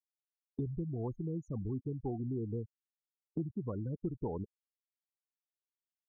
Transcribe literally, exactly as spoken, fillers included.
എന്തോ മോശമായി സംഭവിക്കാൻ പോകുന്നു എന്ന് എനിക്ക് വല്ലാത്തൊരു തോന്നൽ.